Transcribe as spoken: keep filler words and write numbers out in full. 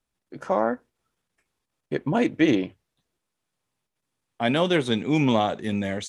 car? It might be. I know there's an umlaut in there